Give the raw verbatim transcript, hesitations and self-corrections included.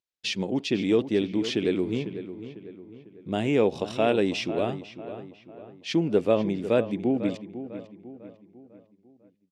משמעות של להיות ילדו של אלוהים? מהי ההוכחה על הישועה? שום דבר מלבד דיבור בלתי.